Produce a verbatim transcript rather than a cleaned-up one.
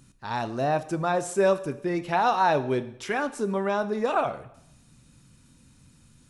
I laughed to myself to think how I would trounce him around the yard.